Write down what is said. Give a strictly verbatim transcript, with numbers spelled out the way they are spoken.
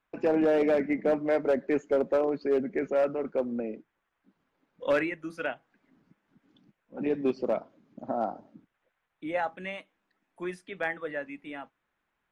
चल जाएगा कि कब मैं प्रैक्टिस करता हूँ शेर के साथ और कब नहीं। और ये दूसरा और ये दूसरा हाँ, ये आपने क्विज की बैंड बजा दी थी आप।